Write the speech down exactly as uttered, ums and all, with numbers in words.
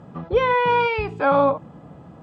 Yay! So